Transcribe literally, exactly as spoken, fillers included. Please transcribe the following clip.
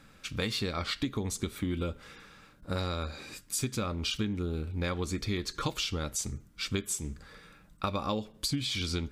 Schwäche, Erstickungsgefühle, äh, Zittern, Schwindel, Nervosität, Kopfschmerzen, Schwitzen, aber auch psychische Symptome